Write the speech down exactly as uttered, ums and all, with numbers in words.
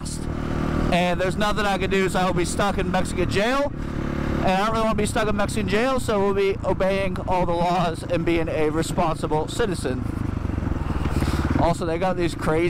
and there's nothing I can do, so I'll be stuck in Mexican jail. And I don't really want to be stuck in Mexican jail, so we'll be obeying all the laws and being a responsible citizen. Also, they got these crazy